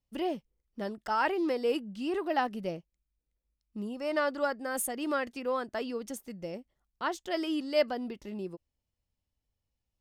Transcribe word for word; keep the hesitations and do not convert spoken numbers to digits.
ವ್ರೇ! ನನ್ ಕಾರಿನ್ಮೇಲೆ ಗೀರುಗಳಾಗಿದೆ. ನೀವೇನಾದ್ರೂ ಅದ್ನ ಸರಿ ಮಾಡ್ತೀರೋ ಅಂತ ಯೋಚಿಸ್ತಿದ್ದೆ, ಅಷ್ಟ್ರಲ್ಲಿ ಇಲ್ಲೇ ಬಂದ್ಬಿಟ್ರಿ ನೀವು!